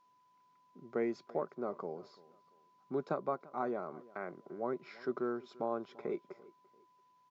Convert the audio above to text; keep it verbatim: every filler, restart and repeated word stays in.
Braised pork knuckles, Murtabak ayam and white sugar sponge cake.